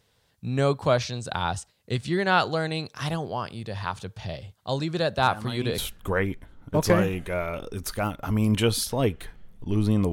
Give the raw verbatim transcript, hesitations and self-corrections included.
No questions asked. If you're not learning, I don't want you to have to pay. I'll leave it at that yeah, for you to. It's great. It's okay. like, uh, it's got, I mean, just like losing the